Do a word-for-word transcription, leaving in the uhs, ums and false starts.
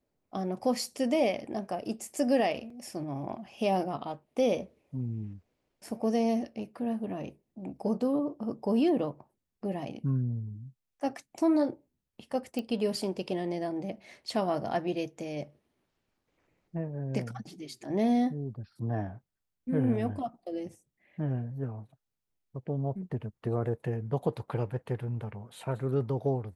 あの、個室で、なんかいつつつぐらい、その、部屋があって、うん。そこで、いくらぐらい？ ご ドル、ごユーロぐらい。うん。比較そんな、比較的良心的な値段でシャワーが浴びれてえって感え、じでしたね。いいですね。えうん、よかえ、ったです。ええ、いや、整ってるって言われて、どこと比べてるんだろう。シャルル・ド・ゴール